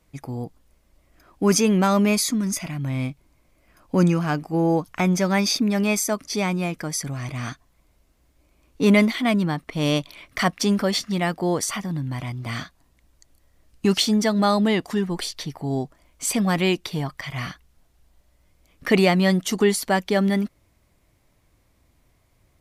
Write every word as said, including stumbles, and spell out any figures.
말고 오직 마음에 숨은 사람을 온유하고 안정한 심령에 썩지 아니할 것으로 알아. 이는 하나님 앞에 값진 것이니라고 사도는 말한다. 육신적 마음을 굴복시키고 생활을 개혁하라. 그리하면 죽을 수밖에 없는